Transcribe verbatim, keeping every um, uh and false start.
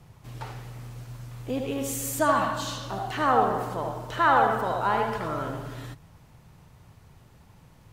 It is such a powerful, powerful icon.